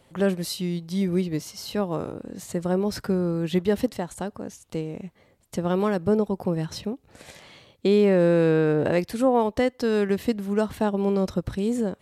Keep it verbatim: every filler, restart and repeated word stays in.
Donc là, je me suis dit, oui, mais c'est sûr, euh, c'est vraiment ce que j'ai bien fait de faire ça, quoi. C'était, c'était vraiment la bonne reconversion. Et euh, avec toujours en tête euh, le fait de vouloir faire mon entreprise.